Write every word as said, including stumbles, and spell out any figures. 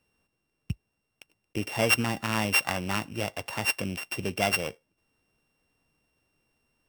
Because my eyes are not yet accustomed to the desert.